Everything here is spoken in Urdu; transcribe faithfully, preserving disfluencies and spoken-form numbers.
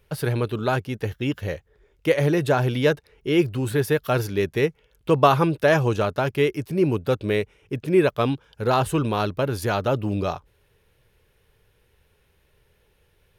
رحمۃ اللہ کی تحقیق ہے کہ اہل جاہلیت ایک دوسرے سے قرض لیتے تو باہم طے ہو جاتا کہ اتنی مدت میں اتنی رقم راس المال پر زیادہ دوں گا۔